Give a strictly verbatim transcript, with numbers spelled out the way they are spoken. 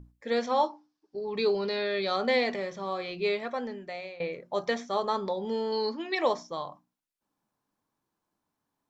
그래서 우리 오늘 연애에 대해서 얘기를 해봤는데 어땠어? 난 너무 흥미로웠어.